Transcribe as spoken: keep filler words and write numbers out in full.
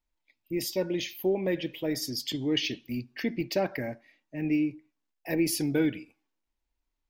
He established four major places to worship: the Tripitaka and the Abhisambodhi.